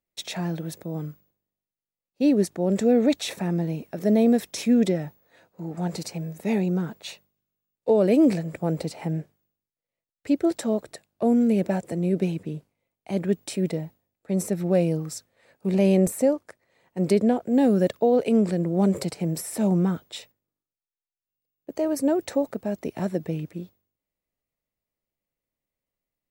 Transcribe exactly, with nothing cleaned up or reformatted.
The child was born. He was born to a rich family of the name of Tudor, who wanted him very much. All England wanted him. People talked only about the new baby, Edward Tudor, Prince of Wales, who lay in silk and did not know that all England wanted him so much. But there was no talk about the other baby.